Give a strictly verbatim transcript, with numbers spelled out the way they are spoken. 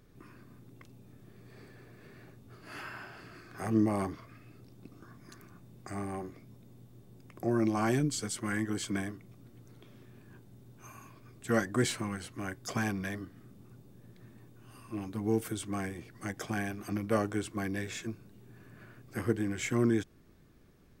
I'm uh, um, Oren Lyons, that's my English name. Joat Guisho is my clan name. Uh, the Wolf is my, my clan. Onondaga is my nation. The Haudenosaunee is